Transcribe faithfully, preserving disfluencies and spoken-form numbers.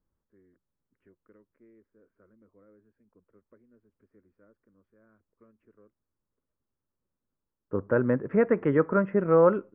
Este, yo creo que sale mejor a veces encontrar páginas especializadas que no sea Crunchyroll. Totalmente. Fíjate que yo Crunchyroll